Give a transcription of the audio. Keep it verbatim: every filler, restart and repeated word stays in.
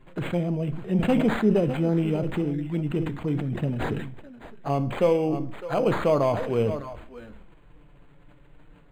the family, and take us through that journey up to when you get to Cleveland, Tennessee. Um, so I would start off with